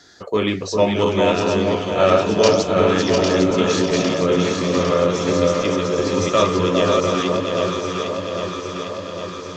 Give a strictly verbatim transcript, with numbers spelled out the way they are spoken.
какой-либо свободной художественной или политической высказывания.